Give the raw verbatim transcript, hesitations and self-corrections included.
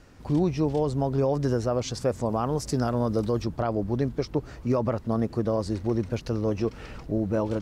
koji uđu u voz mogli ovde da završe sve formalnosti, naravno da dođu pravo u Budimpeštu i obratno oni koji dolaze iz Budimpešte da dođu u Beograd.